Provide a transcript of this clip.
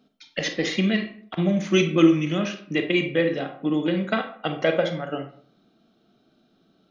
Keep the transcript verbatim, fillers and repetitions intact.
Espècimen amb un fruit voluminós de pell verda groguenca amb taques marrons.